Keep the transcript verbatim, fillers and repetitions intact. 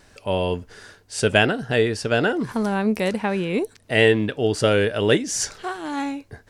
of Savannah. Hey, Savannah. Hello, I'm good. How are you? And also Elise. Hi.